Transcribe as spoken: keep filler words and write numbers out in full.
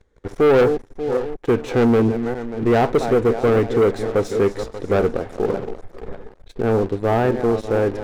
four to determine the opposite of the quantity two x plus six divided by four. So now we'll divide both sides